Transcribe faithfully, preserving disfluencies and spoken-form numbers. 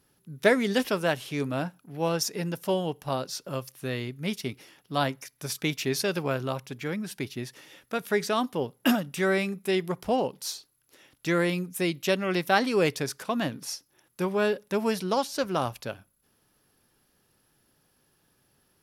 Very little of that humour was in the formal parts of the meeting, like the speeches. So there was laughter during the speeches. But for example, during the reports, during the general evaluator's comments, there were there was lots of laughter.